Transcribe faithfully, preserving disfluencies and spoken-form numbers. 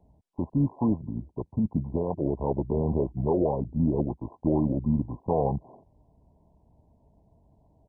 For Keith Frisbee, a peak example of how the band has no idea what the story will be to the song,